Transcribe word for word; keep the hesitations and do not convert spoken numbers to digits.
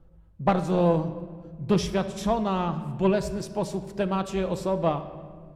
bardzo doświadczona w bolesny sposób w temacie osoba